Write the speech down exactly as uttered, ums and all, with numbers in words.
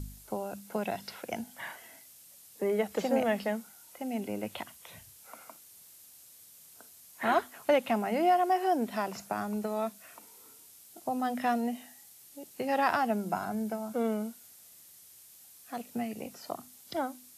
på, på rött sken. Det är jättefint min, verkligen. Till min lilla katt. Ja, och det kan man ju göra med hundhalsband. Och, och man kan göra armband och mm. allt möjligt så. Ja.